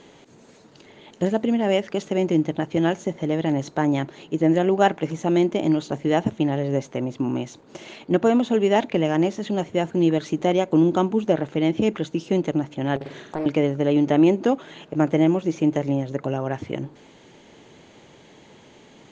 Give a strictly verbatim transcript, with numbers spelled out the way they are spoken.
Es la primera vez que este evento internacional se celebra en España y tendrá lugar precisamente en nuestra ciudad a finales de este mismo mes. No podemos olvidar que Leganés es una ciudad universitaria con un campus de referencia y prestigio internacional, con el que desde el Ayuntamiento mantenemos distintas líneas de colaboración.